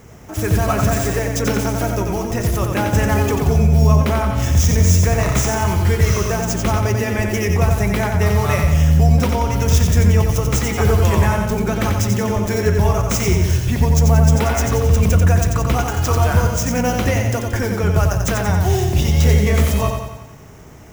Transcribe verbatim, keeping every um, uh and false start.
세상을 살게 될 줄은 상상도 못했어. 낮엔 학교 공부와 밤 쉬는 시간에 잠, 그리고 다시 밤이 되면 일과 생각 때문에 몸도 머리도 쉴 틈이 없었지. 그렇게 난 돈과 값진 경험들을 벌었지. 피부초만 좋아지고 성적까지 거 바닥 좋아. 멋지면 어때? 더 큰 걸 받았잖아. 피케이엠 수업